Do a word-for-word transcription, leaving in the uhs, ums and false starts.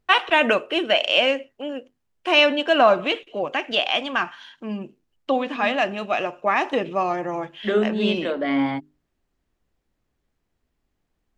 phát ra được cái vẻ ừ, theo như cái lời viết của tác giả, nhưng mà ừ, tôi thấy là như vậy là quá tuyệt vời rồi. Tại Đương nhiên vì rồi bà.